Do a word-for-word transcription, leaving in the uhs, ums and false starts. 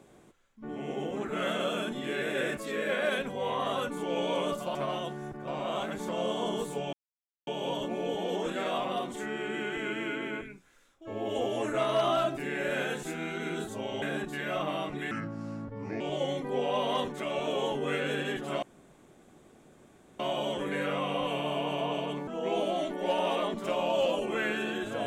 牧人夜间唤作草场，感受所牧羊群。忽然天使从天降临，荣光周围照亮，荣光周围照